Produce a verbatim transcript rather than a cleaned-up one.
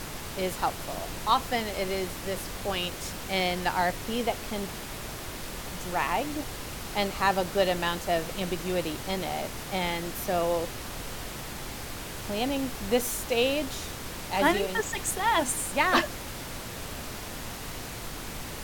is helpful. Often it is this point in the R F P that can drag and have a good amount of ambiguity in it. And so planning this stage as planning you, the success. Yeah.